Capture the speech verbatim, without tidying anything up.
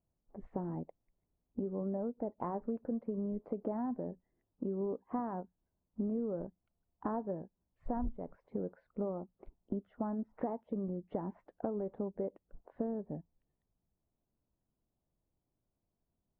the side. You will note that as we continue to gather, you will have newer, other subjects to explore, each one stretching you just a little bit further.